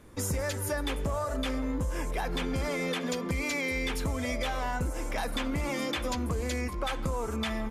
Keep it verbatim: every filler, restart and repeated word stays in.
Сердцем упорным, как умеет любить хулиган, как умеет он быть покорным.